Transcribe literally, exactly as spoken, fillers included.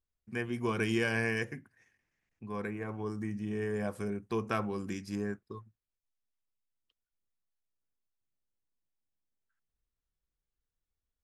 जितने भी गौरैया है, गौरैया बोल दीजिए या फिर तोता बोल दीजिए तो।